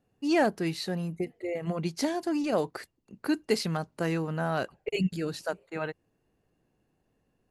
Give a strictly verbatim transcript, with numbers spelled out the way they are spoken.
ギアと一緒に出て、もうリチャード・ギアを食食ってしまったような演技をしたって言われて、